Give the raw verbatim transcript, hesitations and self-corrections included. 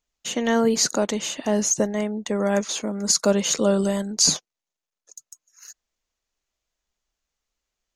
Traditionally Scottish, as the name derives from the Scottish Lowlands.